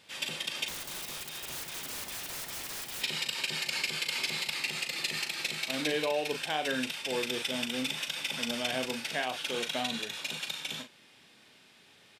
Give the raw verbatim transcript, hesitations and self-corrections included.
I made all the patterns for this engine, and then I have them cast at a foundry.